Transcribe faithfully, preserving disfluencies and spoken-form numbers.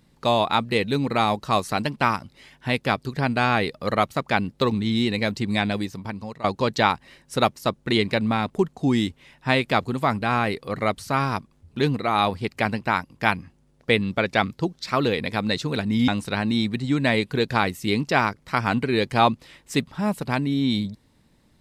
ก็อัปเดตเรื่องราวข่าวสารต่างๆให้กับทุกท่านได้รับทราบกันตรงนี้นะครับทีมงานนาวีสัมพันธ์ของเราก็จะสลับสับเปลี่ยนกันมาพูดคุยให้กับคุณผู้ฟังได้รับทราบเรื่องราวเหตุการณ์ต่างๆกันเป็นประจำทุกเช้าเลยนะครับในช่วงเวลานี้ทางสถานีวิทยุในเครือข่ายเสียงจากทหารเรือครับสิบห้าสถานี